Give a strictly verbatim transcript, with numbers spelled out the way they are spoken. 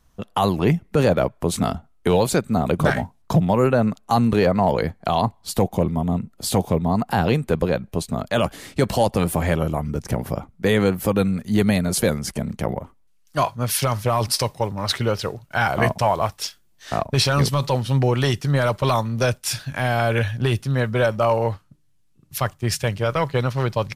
aldrig beredda på snö, oavsett när det kommer. Nej. Kommer det den andra januari, ja, stockholmaren, stockholmaren är inte beredd på snö. Eller, jag pratar väl för hela landet kanske. Det är väl för den gemene svensken kanske. Ja, men framförallt stockholmarna skulle jag tro, ärligt ja. talat. Ja. Det känns jo. som att de som bor lite mer på landet är lite mer beredda och faktiskt tänker att okej, okay, nu får vi ta ett